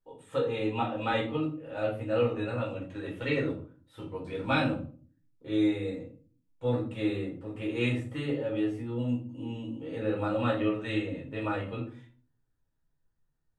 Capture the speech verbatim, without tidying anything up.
F- eh, Ma- Michael al final ordena la muerte de Fredo, su propio hermano, eh, porque, porque este había sido un, un- el hermano mayor de, de Michael.